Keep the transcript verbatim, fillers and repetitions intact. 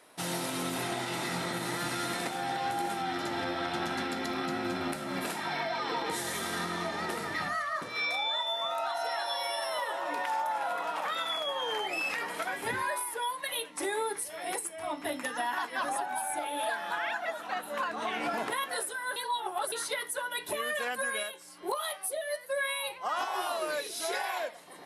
To that. It was insane. I was fist pumping. That deserves a little holy shit, so the count of three. One, two, three. Holy shit!